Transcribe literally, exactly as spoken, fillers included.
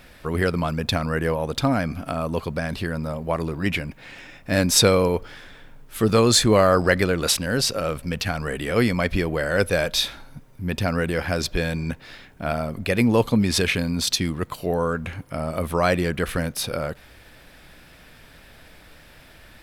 We hear them on Midtown Radio all the time, a local band here in the Waterloo region. And so for those who are regular listeners of Midtown Radio, you might be aware that Midtown Radio has been uh, getting local musicians to record uh, a variety of different uh,